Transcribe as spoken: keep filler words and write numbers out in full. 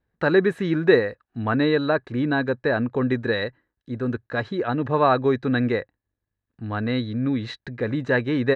ತಲೆಬಿಸಿ ಇಲ್ದೇ ಮನೆಯೆಲ್ಲ ಕ್ಲೀನಾಗತ್ತೆ ಅನ್ಕೊಂಡಿದ್ರೆ ಇದೊಂದ್ ಕಹಿ ಅನುಭವ ಆಗೋಯ್ತು ನಂಗೆ. ಮನೆ ಇನ್ನೂ ಇಷ್ಟ್ ಗಲೀಜಾಗೇ ಇದೆ.